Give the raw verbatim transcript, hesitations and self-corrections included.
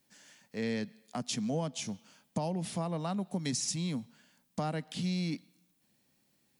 é, a Timóteo, Paulo fala lá no comecinho para que